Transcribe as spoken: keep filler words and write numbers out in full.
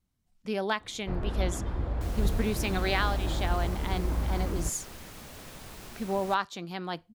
the election because he was producing a reality show and, and, and it was, people were watching him like